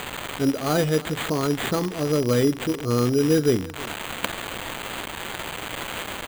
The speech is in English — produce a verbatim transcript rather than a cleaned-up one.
and I had to find some other way to earn a living.